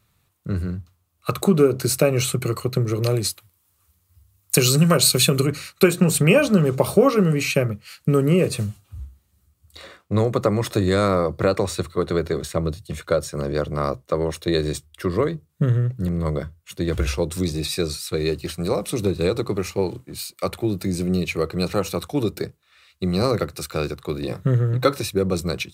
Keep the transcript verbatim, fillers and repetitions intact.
Угу. Откуда ты станешь суперкрутым журналистом? Ты же занимаешься совсем другим. То есть, ну, смежными, похожими вещами, но не этим. Ну, потому что я прятался в какой-то в этой самоидентификации, наверное, от того, что я здесь чужой угу. немного, что я пришел, вот вы здесь все свои айтишные дела обсуждаете, а я только пришел из, откуда-то извне, чувак. И меня спрашивают, откуда ты? И мне надо как-то сказать, откуда я. Угу. И как-то себя обозначить.